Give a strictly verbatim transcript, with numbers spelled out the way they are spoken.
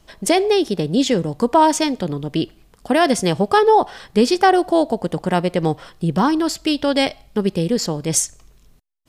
前年比で にじゅうろくパーセント の伸び。これはですね、他のデジタル広告と比べてもにばいのスピードで伸びているそうです。